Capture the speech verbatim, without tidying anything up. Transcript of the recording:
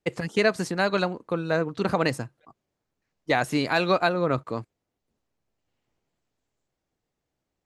Extranjera obsesionada con la, con la cultura japonesa. Ya, sí, algo, algo conozco.